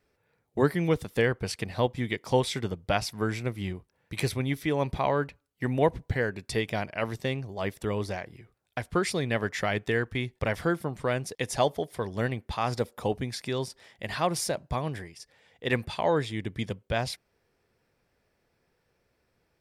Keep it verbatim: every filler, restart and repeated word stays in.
Working with a therapist can help you get closer to the best version of you, because when you feel empowered, you're more prepared to take on everything life throws at you. I've personally never tried therapy, but I've heard from friends it's helpful for learning positive coping skills and how to set boundaries. It empowers you to be the best